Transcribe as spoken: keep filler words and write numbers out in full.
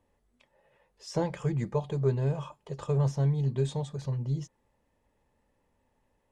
cinq rue du Porte-Bonheur, quatre-vingt-cinq mille deux cent soixante-dix